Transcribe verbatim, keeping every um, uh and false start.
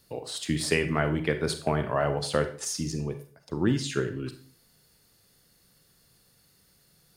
to save my week at this point, or I will start the season with three straight losses.